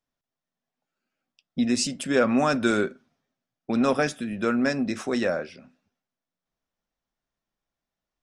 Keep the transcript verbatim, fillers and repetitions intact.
Il est situé à moins de au nord-est du dolmen des Fouaillages.